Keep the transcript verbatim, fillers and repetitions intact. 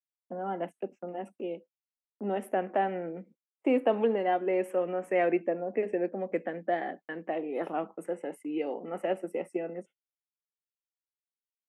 ¿no? A las personas que no están tan, sí, están vulnerables o no sé, ahorita, ¿no? Que se ve como que tanta, tanta guerra o cosas así, o no sé, asociaciones